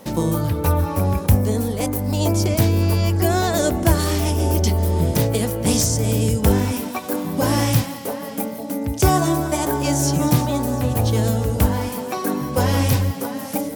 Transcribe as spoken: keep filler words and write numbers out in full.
Then let me take a bite. If they say why, why, tell them that it's human nature.